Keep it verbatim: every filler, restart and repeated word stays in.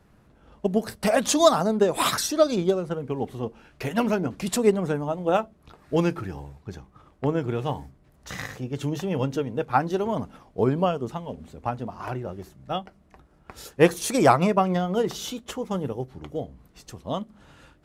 어, 뭐 대충은 아는데 확실하게 얘기하는 사람이 별로 없어서 개념 설명, 기초 개념 설명하는 거야? 오늘 그려. 그죠? 오늘 그려서 참 이게 중심이 원점인데 반지름은 얼마여도 상관없어요. 반지름 R이라 하겠습니다. X축의 양의 방향을 시초선이라고 부르고 시초선.